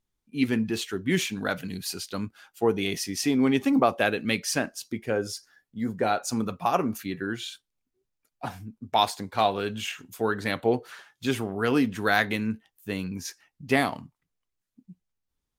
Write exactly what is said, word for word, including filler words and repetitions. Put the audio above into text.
even distribution revenue system for the A C C. And when you think about that, it makes sense because you've got some of the bottom feeders, Boston College, for example, just really dragging things down.